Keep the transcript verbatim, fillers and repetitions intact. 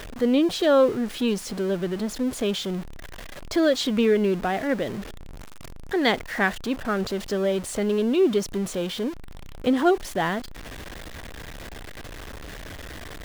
The nuncio refused to deliver the dispensation till it should be renewed by Urban, and that crafty pontiff delayed sending a new dispensation in hopes that,